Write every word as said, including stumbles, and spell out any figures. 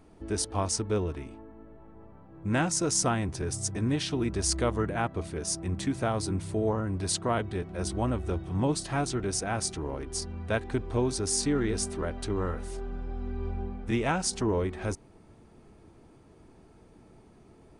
this possibility. NASA scientists initially discovered Apophis in two thousand four and described it as one of the most hazardous asteroids that could pose a serious threat to Earth. The asteroid has